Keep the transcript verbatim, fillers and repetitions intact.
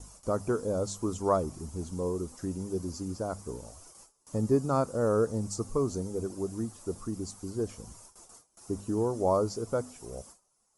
Doctor S. was right in his mode of treating the disease after all, and did not err in supposing that it would reach the predisposition. The cure was effectual.